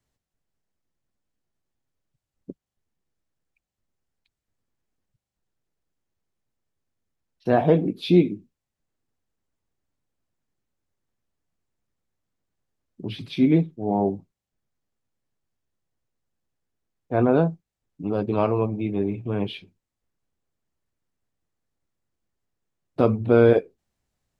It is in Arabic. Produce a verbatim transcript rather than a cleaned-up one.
ساحل تشيلي. مش تشيلي، واو. كندا. لا دي معلومة جديدة دي، ماشي. طب